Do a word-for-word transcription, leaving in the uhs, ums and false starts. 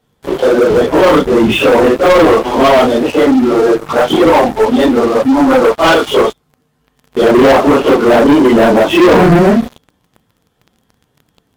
recorte y sobre todo tomaban el ejemplo de educación poniendo los números falsos que había puesto Clarín y La Nación. Uh-huh.